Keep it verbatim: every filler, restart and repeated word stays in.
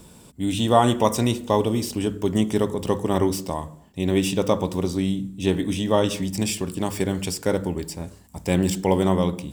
Využívání placených cloudových služeb podniky rok od roku narůstá. Nejnovější data potvrzují, že využívá již víc než čtvrtina firem v České republice a téměř polovina velkých.